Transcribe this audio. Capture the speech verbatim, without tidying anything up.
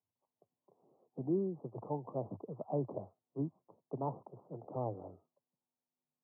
The news of the conquest of Acre reached Damascus and Cairo.